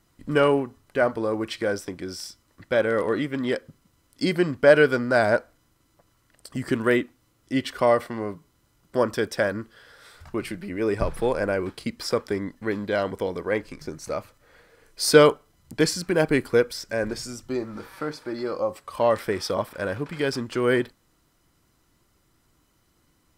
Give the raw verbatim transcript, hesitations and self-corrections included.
know down below what you guys think is better, or even yet, even better than that, you can rate each car from a one to ten, which would be really helpful, and I will keep something written down with all the rankings and stuff. So this has been Epic Eclipse, and this has been the first video of Car Face Off, and I hope you guys enjoyed.